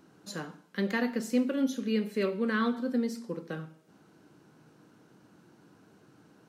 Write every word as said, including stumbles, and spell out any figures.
encara que sempre en solien fer alguna altra de més curta.